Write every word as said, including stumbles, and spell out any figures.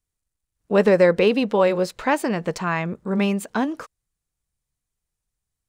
Whether their baby boy was present at the time remains unclear.